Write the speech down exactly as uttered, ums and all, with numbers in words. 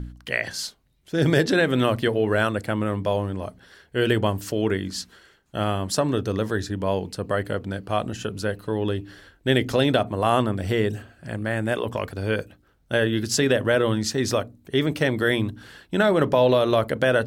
gas. So imagine having like your all-rounder coming in and bowling like early one forties. Um, some of the deliveries he bowled to break open that partnership, Zach Crawley. Then he cleaned up Milan in the head, and man, that looked like it hurt. Uh, you could see that rattle, and he's, he's like, even Cam Green, you know when a bowler, like a batter